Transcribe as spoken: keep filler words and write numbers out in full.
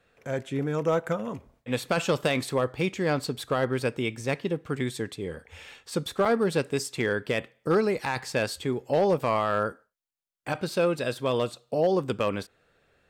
at gmail dot com. And a special thanks to our Patreon subscribers at the executive producer tier. Subscribers at this tier get early access to all of our episodes as well as all of the bonus